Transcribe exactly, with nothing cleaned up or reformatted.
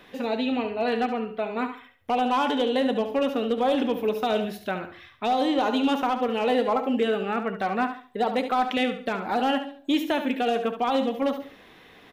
அதிகமானதால என்ன பண்ணிட்டாங்கன்னா பல நாடுகளில் இந்த பஃபலோஸ் வந்து வைல்டு பஃபலோஸாக அறிவிச்சிட்டாங்க. அதாவது இது அதிகமாக சாப்பிட்றதுனால இதை வளர்க்க முடியாதவங்க என்ன பண்ணிட்டாங்கன்னா இதை அப்படியே காட்டிலே விட்டாங்க. அதனால் ஈஸ்ட் ஆப்பிரிக்காவில் இருக்க பாதி பஃபலோஸ்